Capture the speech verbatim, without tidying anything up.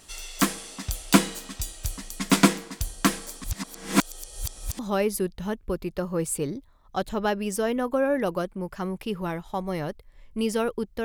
হয় যুদ্ধত পতিত হৈছিল অথবা বিজয়নগৰৰ লগত মুখামুখি হোৱাৰ সময়ত নিজৰ উত্তৰ